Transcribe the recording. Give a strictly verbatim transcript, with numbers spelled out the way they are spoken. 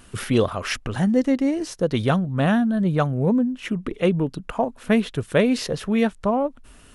You feel how splendid it is that a young man and a young woman should be able to talk face to face as we have talked?